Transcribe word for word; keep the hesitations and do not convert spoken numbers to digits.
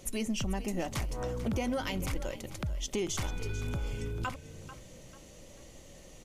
Wesen schon mal gehört hat und der nur eins bedeutet: Stillstand. Aber